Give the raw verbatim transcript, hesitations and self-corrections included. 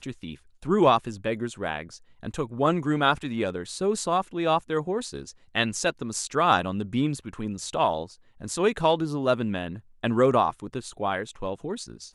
master thief threw off his beggar's rags, and took one groom after the other so softly off their horses, and set them astride on the beams between the stalls, and so he called his eleven men, and rode off with the squire's twelve horses.